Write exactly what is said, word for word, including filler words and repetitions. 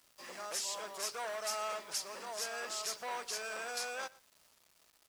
عشق تو دارم عشق پاکه